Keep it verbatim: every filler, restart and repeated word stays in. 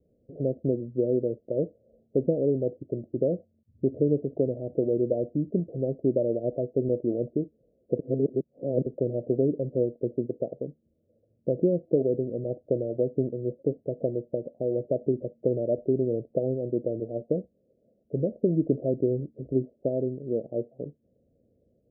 connection is very, very sparse. There's not really much you can do there. You're pretty much just going to have to wait it out. You can connect to a better Wi-Fi signal if you want to, but you're just going to have to wait until it fixes the problem. Now, if you're still waiting and that's still not working, and you're still stuck on this like iOS update that's still not updating and installing on your brand new hardware, the next thing you can try doing is restarting your iPhone.